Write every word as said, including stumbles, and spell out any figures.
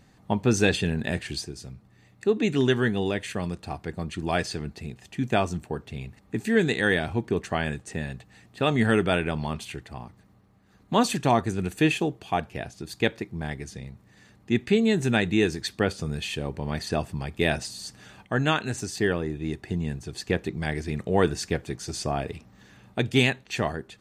on possession and exorcism. He'll be delivering a lecture on the topic on July seventeenth, two thousand fourteen. If you're in the area, I hope you'll try and attend. Tell him you heard about it on Monster Talk. Monster Talk is an official podcast of Skeptic Magazine. The opinions and ideas expressed on this show by myself and my guests are not necessarily the opinions of Skeptic Magazine or the Skeptic Society. A Gantt chart